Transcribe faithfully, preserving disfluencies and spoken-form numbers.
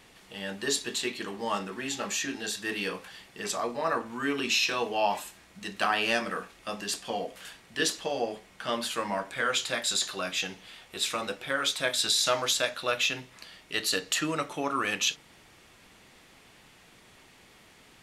And this particular one, the reason I'm shooting this video is I want to really show off the diameter of this pole. This pole comes from our Paris, Texas collection. It's from the Paris, Texas Somerset collection. It's at two and a quarter inch.